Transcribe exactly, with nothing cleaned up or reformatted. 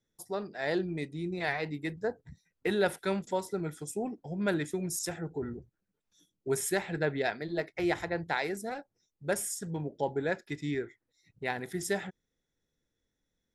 اصلا علم ديني عادي جدا، الا في كام فصل من الفصول هم اللي فيهم السحر كله. والسحر ده بيعمل لك اي حاجه انت عايزها، بس بمقابلات كتير. يعني في سحر